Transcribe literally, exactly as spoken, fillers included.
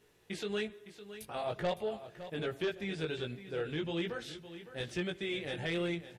recently, uh, a couple in their fifties that is a, they're new believers, and Timothy and Haley